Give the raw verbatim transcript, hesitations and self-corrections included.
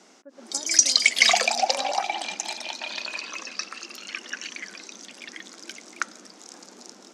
But the butter don't